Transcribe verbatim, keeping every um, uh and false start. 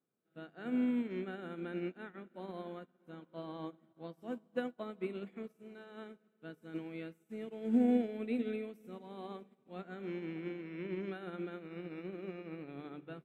فأما من أعطى واتقى وصدق بالحسنى فسنيسره لليسرى وأما من